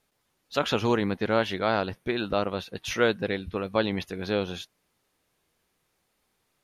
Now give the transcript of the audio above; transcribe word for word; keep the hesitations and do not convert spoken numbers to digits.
Saksa suurima tiraažiga ajaleht Bild arvas, et Schröderil tuleb valimistega seoses